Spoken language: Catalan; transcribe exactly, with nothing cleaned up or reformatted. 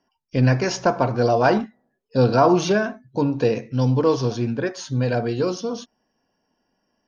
En aquesta part de la vall, el Gauja conté nombrosos indrets meravellosos.